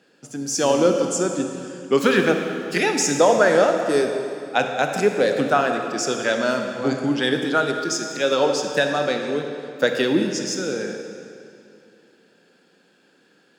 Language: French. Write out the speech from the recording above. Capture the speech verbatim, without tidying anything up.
cette émission-là, tout ça. Puis l'autre fois, j'ai fait crime, c'est donc bien hot que. À, à triple, elle est tout le temps à écouter ça vraiment ouais. beaucoup. J'invite les gens à l'écouter, c'est très drôle, c'est tellement bien joué. Fait que oui, c'est ça.